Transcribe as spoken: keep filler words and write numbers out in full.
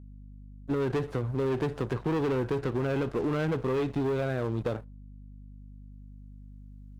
Lo detesto, lo detesto, te juro que lo detesto, que una vez lo, una vez lo probé y tuve ganas de vomitar.